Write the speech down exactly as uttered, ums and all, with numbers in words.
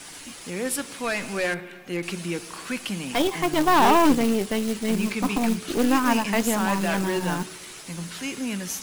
There is a point where there can be a quickening. أي حاجة بقى أه زي زي زي you can be completely inside that rhythm and completely in a